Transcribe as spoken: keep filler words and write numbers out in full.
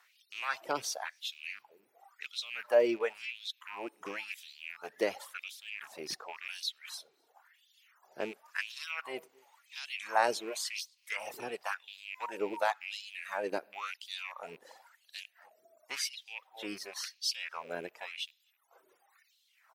like us, actually. It was on a day when he was grieving the death of a friend of his called Lazarus. And, and how did how did Lazarus' death, how did that, what did all that mean, and how did that work out? And, and this is what Jesus said on that occasion.